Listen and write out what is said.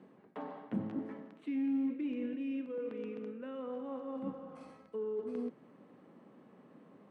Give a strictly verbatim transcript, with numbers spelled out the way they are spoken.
To believe in love. Oh.